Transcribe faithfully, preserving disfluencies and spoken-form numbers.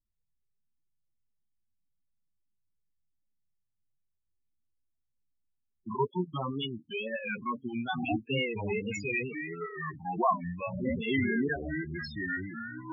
Rotundamente, eh, rotundamente, ese, wow, increíble, mira.